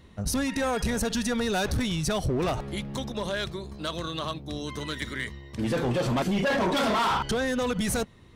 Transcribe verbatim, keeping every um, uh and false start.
所以第二天才直接没来退隐江湖了。一刻も早くナゴロの犯行を止めてくれ。你在狗叫什么？你在狗叫什么？转眼到了比赛。